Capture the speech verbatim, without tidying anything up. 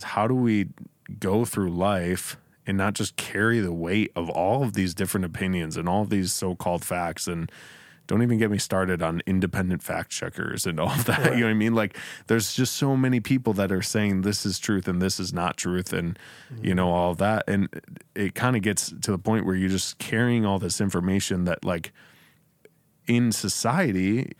how do we go through life and not just carry the weight of all of these different opinions and all of these so-called facts? And don't even get me started on independent fact checkers and all of that. Right. You know what I mean? Like, there's just so many people that are saying this is truth and this is not truth, and mm-hmm. you know, all of that. And it kind of gets to the point where you're just carrying all this information that, like, in society,